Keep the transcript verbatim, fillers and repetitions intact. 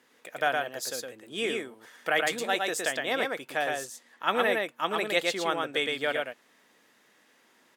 about an episode than you, but I do like this dynamic because I'm gonna I'm gonna get you on the Baby Yoda.